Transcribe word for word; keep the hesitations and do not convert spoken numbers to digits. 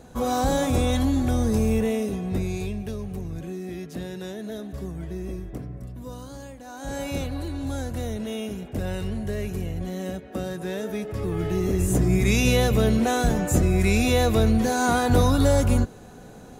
சிறியவன் தான் சிறியவன் தான் உலகின்